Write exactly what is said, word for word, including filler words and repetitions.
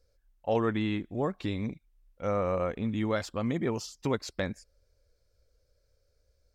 already working uh, in the U S, but maybe it was too expensive.